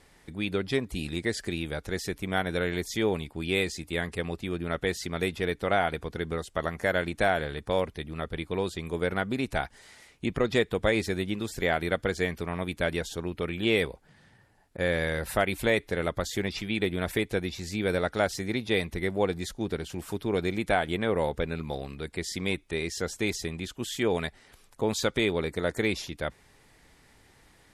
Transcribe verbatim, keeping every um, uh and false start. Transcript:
Guido Gentili, che scrive: a tre settimane dalle elezioni, cui esiti, anche a motivo di una pessima legge elettorale, potrebbero spalancare all'Italia le porte di una pericolosa ingovernabilità, il progetto Paese degli Industriali rappresenta una novità di assoluto rilievo. Eh, fa riflettere la passione civile di una fetta decisiva della classe dirigente che vuole discutere sul futuro dell'Italia in Europa e nel mondo e che si mette essa stessa in discussione, consapevole che la crescita